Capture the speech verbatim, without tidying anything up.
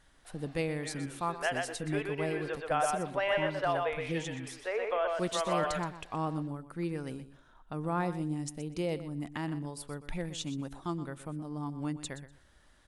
for the bears and foxes to make away with the considerable quantity of provisions, which they attacked all the more greedily, arriving as they did when the animals were perishing with hunger from the long winter.